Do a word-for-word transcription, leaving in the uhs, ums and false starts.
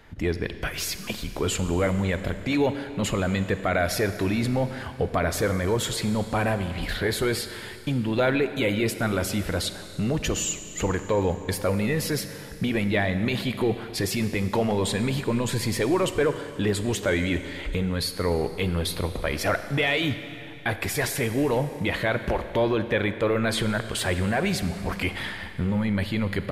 del país. México es un lugar muy atractivo, no solamente para hacer turismo o para hacer negocios, sino para vivir. Eso es indudable y ahí están las cifras. Muchos, sobre todo estadounidenses, viven ya en México, se sienten cómodos en México, no sé si seguros, pero les gusta vivir en nuestro, en nuestro país. Ahora, de ahí a que sea seguro viajar por todo el territorio nacional, pues hay un abismo, porque no me imagino que